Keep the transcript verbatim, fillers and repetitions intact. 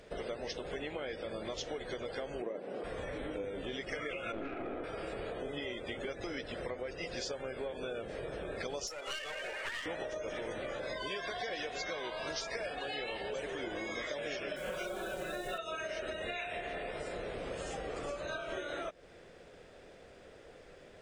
Потому что понимает она, насколько Накамура э, великолепно умеет и готовить, и проводить, и самое главное, колоссальный набор приемов, который... У нее такая, я бы сказал, мужская манера борьбы у Накамуры.